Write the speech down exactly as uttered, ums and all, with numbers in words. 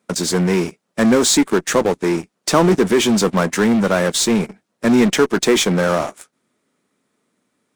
is in thee, and no secret troubleth thee. Tell me the visions of my dream that I have seen, and the interpretation thereof.